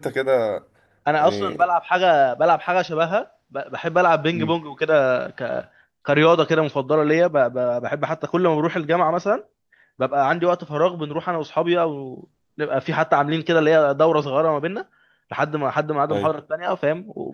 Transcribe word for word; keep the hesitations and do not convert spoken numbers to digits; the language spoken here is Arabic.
انت كده انا اصلا يعني. بلعب حاجه بلعب حاجه شبهها، ب- بحب العب بينج مم. بونج وكده، ك كرياضه كده مفضله ليا. ب... ب... بحب حتى كل ما بروح الجامعه مثلا، ببقى عندي وقت فراغ، بنروح انا واصحابي، او نبقى في حتى عاملين كده اللي هي دوره صغيره ما بيننا لحد ما لحد ما عاد ايوه. المحاضره الثانيه، فاهم؟